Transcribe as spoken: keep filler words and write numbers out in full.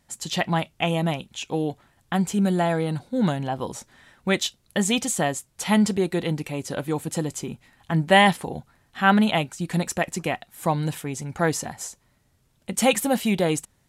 to check my A M H, or anti-Müllerian hormone levels, which, Azita says, tend to be a good indicator of your fertility, and therefore how many eggs you can expect to get from the freezing process. It takes them a few days